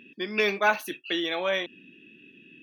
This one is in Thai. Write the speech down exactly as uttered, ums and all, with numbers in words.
นิดนึงป่ะสิบปีนะเว้ย